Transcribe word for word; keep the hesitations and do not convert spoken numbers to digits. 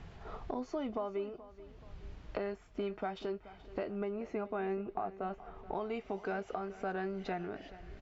Also evolving is the impression that many Singaporean authors only focus on certain genres.